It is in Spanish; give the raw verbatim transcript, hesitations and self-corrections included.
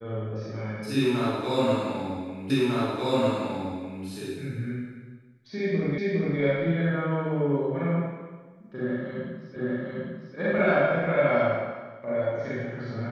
básicamente. Sí, un autónomo, mm, sí, un autónomo, mm, sí. Ujú. Sí, porque sí, porque aquí ya no, bueno, te- em, te- em, es para, es para, para ciertas personas.